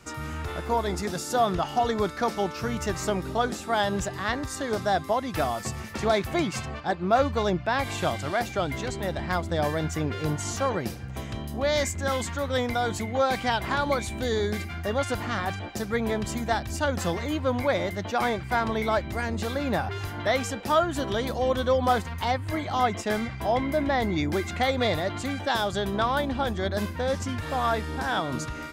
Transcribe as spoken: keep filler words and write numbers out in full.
According to The Sun, the Hollywood couple treated some close friends and two of their bodyguards to a feast at Mogul in Bagshot, a restaurant just near the house they are renting in Surrey. We're still struggling, though, to work out how much food they must have had to bring them to that total, even with a giant family like Brangelina. They supposedly ordered almost every item on the menu, which came in at two thousand nine hundred thirty-five pounds.